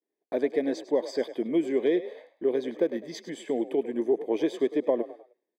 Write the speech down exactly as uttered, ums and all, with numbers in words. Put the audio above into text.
avec un espoir certes mesuré, le résultat des discussions autour du nouveau projet souhaité par le